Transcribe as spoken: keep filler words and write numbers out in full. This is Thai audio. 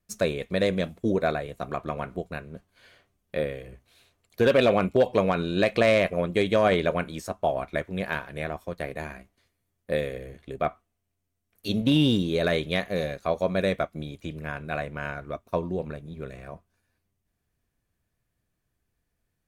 สเตทไม่ได้มาพูดอะไรสำหรับรางวัลพวกนั้นเออคือถ้าเป็นรางวัลพวกรางวัลแรกๆรางวัลย่อยๆรางวัลอีสปอร์ตอะไรพวกนี้อ่ะอันนี้เราเข้าใจได้เออหรือแบบอินดี้อะไรอย่างเงี้ยเออเขาก็ไม่ได้แบบมีทีมงานอะไรมาแบบเข้าร่วมอะไรอย่างนี้อยู่แล้ว